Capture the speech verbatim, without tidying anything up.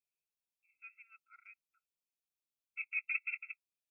Estás en lo correcto.